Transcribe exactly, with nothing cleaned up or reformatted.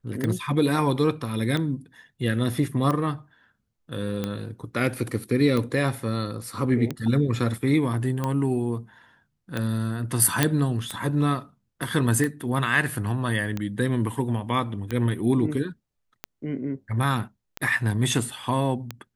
لكن مم. اصحاب القهوه دولت على جنب. يعني انا في في مره آه كنت قاعد في الكافيتيريا وبتاع، فصحابي مم. بيتكلموا مش عارف ايه، وبعدين يقول له آه انت صاحبنا ومش صاحبنا. اخر ما زهقت وانا عارف ان هما يعني بي دايما بيخرجوا مع بعض من غير ما يقولوا مم. كده. مم. يا جماعه احنا مش اصحاب.